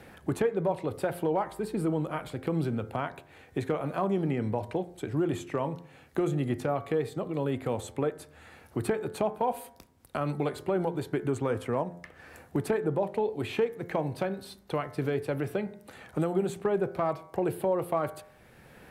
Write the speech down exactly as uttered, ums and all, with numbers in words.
We take the bottle of Teflowax. This is the one that actually comes in the pack. It's got an aluminium bottle, so it's really strong. Goes in your guitar case, it's not going to leak or split. We take the top off, and we'll explain what this bit does later on. We take the bottle, we shake the contents to activate everything, and then we're going to spray the pad probably four or five times.